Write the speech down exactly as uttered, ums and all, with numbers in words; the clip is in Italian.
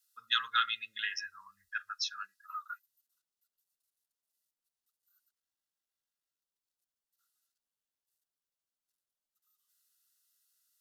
o dialogavi in inglese, no? L'internazionalità.